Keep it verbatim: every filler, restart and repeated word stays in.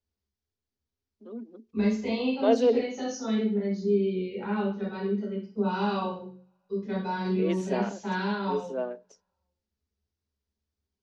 Uhum. Mas tem as Mas ele diferenciações, né, de, ah, o trabalho intelectual, o trabalho Exato, braçal. exato.